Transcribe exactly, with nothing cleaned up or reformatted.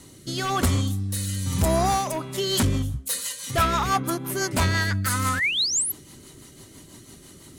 より大きい動物が